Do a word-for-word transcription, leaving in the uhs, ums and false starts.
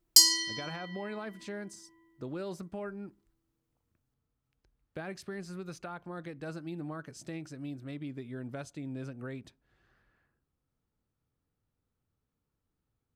I gotta have morning life insurance. The will's important. Bad experiences with the stock market doesn't mean the market stinks. It means maybe that your investing isn't great.